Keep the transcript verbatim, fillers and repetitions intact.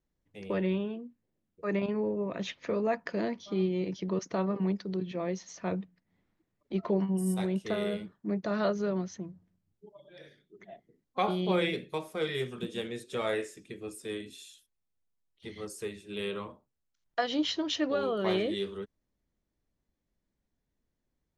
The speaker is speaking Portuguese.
Sim. Porém, porém o, acho que foi o Lacan que, que gostava muito do Joyce, sabe? E com muita, Saquei. muita razão, assim. Qual E foi, qual foi o livro do James Joyce que vocês que vocês leram? a gente não chegou a Ou quais ler, livros?